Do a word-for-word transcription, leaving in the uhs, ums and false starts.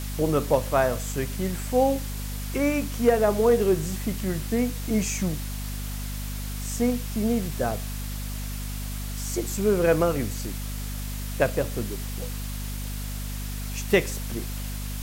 pour ne pas faire ce qu'il faut et qui, à la moindre difficulté, échoue. C'est inévitable. Si tu veux vraiment réussir ta perte de poids, je t'explique.